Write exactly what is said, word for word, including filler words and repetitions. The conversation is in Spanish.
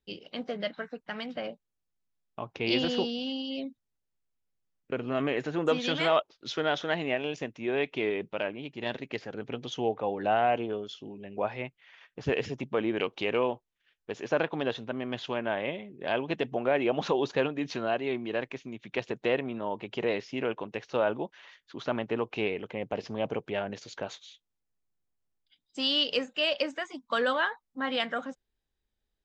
entender perfectamente. Ok, esa es, Y perdóname, esta segunda sí, opción dime. suena, suena, suena genial en el sentido de que para alguien que quiera enriquecer de pronto su vocabulario, su lenguaje, ese, ese tipo de libro, quiero, pues esa recomendación también me suena, ¿eh? Algo que te ponga, digamos, a buscar un diccionario y mirar qué significa este término, o qué quiere decir, o el contexto de algo, es justamente lo que, lo que me parece muy apropiado en estos casos. Sí, es que esta psicóloga, Marian Rojas,